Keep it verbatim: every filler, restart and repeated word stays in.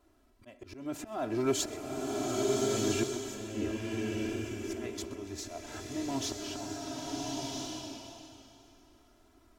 Mais je me fais mal, je le sais. Je peux dire, faire exploser ça, même en sachant.